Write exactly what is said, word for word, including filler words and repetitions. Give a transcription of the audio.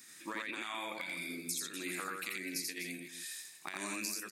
right now, and certainly hurricanes hitting islands that are